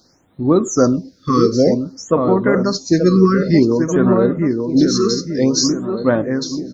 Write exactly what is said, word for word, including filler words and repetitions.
Wilson, however, supported the Civil War hero General Ulysses S. Grant.